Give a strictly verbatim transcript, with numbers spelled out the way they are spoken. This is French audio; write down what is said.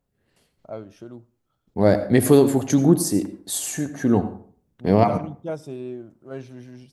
Ah oui, chelou. Ouais, mais faut, faut que tu goûtes, c'est succulent. Mais Donc vraiment. Amica, c'est. Ouais, je, je- je-